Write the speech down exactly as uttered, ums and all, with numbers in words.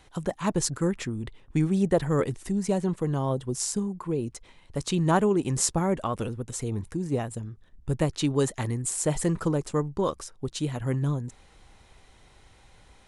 Of the Abbess Gertrude, we read that her enthusiasm for knowledge was so great that she not only inspired others with the same enthusiasm, but that she was an incessant collector of books which she had her nuns